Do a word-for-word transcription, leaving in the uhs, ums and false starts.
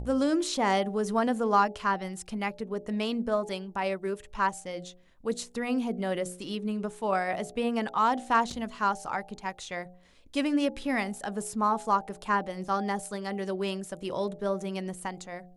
The loom shed was one of the log cabins connected with the main building by a roofed passage, which Thring had noticed the evening before as being an odd fashion of house architecture, giving the appearance of a small flock of cabins all nestling under the wings of the old building in the center.